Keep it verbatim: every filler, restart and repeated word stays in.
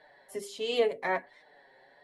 assistir. A,